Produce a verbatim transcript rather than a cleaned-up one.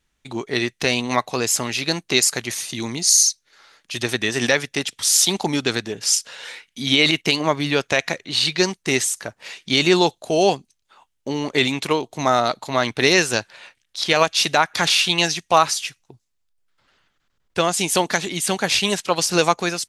Ele tem uma coleção gigantesca de filmes, de D V Ds. Ele deve ter, tipo, cinco mil D V Ds. E ele tem uma biblioteca gigantesca. E ele locou um, ele entrou com uma, com uma empresa que ela te dá caixinhas de plástico. Então, assim, são, caixa- e são caixinhas para você levar coisas